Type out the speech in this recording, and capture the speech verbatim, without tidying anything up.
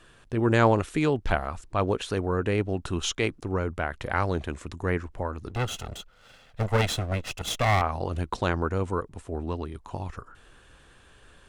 They were now on a field path by which they were enabled to escape the road back to Allington for the greater part of the distance, and Grayson reached a stile and had clambered over it before Lilly had caught her.